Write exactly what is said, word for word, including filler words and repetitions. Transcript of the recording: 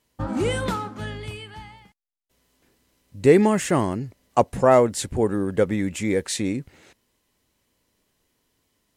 You won't believe it. Dave Marchand, a proud supporter of W G X C,